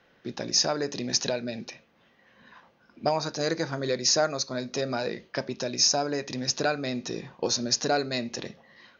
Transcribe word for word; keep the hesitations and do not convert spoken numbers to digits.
capitalizable trimestralmente. Vamos a tener que familiarizarnos con el tema de capitalizable trimestralmente o semestralmente